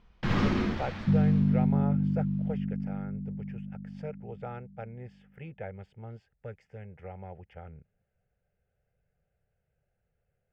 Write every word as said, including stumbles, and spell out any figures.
Pakistan drama سخ خۄش گژھان تہٕ بہٕ چھُس اکثر روزان پننِس فری ٹایمس منٛز پاکستان ڈرامہ وٕچھان